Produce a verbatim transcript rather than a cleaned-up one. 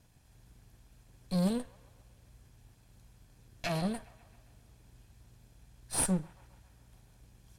il, elle, sous.